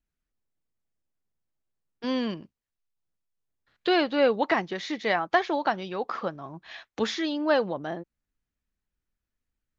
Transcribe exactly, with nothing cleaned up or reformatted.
嗯。对对，我感觉是这样，但是我感觉有可能不是因为我们